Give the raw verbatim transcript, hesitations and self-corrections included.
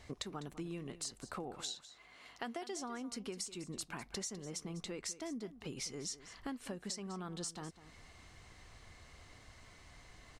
to one of the units of the course, and they're designed to give students practice in listening to extended pieces and focusing on understanding.